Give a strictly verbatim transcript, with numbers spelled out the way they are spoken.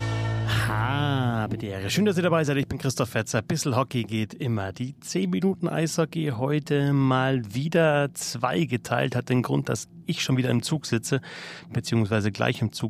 Ah, bitte Ehre. Schön, dass ihr dabei seid. Ich bin Christoph Fetzer. Bissl Hockey geht immer. Die zehn Minuten Eishockey heute mal wieder zweigeteilt. Hat den Grund, dass ich schon wieder im Zug sitze, beziehungsweise gleich im Zug